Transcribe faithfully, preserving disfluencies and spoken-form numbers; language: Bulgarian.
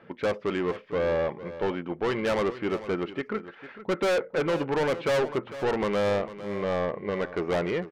участвали в а, този двубой, няма да свират следващия кръг, което е едно добро начало като форма на, на, на наказание.